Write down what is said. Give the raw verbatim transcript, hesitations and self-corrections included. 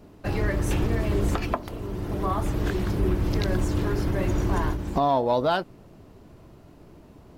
Your experience teaching philosophy to Akira's first grade class. Oh, well, that